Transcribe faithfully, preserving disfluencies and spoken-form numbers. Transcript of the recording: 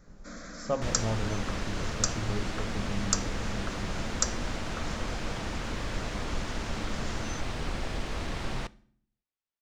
Somewhat more than one copy, especially those that have been used.